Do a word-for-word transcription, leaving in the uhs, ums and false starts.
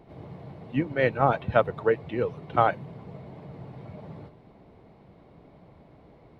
You may not have a great deal of time.